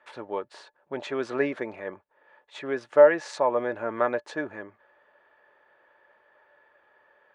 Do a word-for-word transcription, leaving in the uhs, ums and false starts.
Afterwards, when she was leaving him, she was very solemn in her manner to him.